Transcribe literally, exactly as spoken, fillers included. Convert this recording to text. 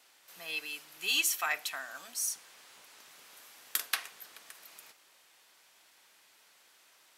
maybe these five terms.